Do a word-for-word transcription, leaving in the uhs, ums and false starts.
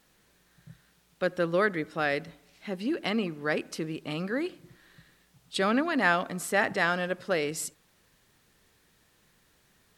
But the Lord replied, "Have you any right to be angry?" Jonah went out and sat down at a place